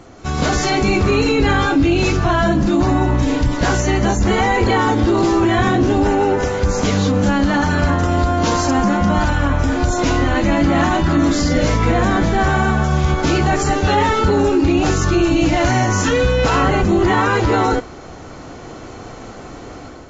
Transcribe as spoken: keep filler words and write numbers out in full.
Δώσε τη δύναμη παντού, φτάσε τα αστέρια του ουρανού. Σκέψου καλά πως αγαπά, στην αγκαλιά του σε κρατά. Κοίταξε φεύγουν οι σκιές, πάρε κουράγιο.